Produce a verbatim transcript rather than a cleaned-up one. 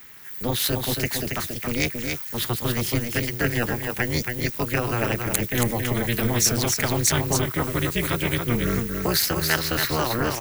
Dans ce contexte particulier, on se retrouve d'ici une petite demi-heure en compagnie du procureur de la République. Et on vous retrouve évidemment à seize heures quarante-cinq pour le Cœur Politique Radio Rythme Bleu. Au sommaire ce soir, le